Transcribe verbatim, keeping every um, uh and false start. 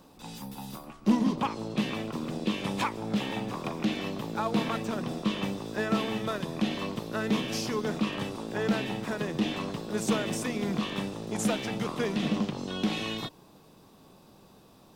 I want my turn, and I want money. I need the sugar, and I need honey. And that's why I'm singing, it's such a good thing.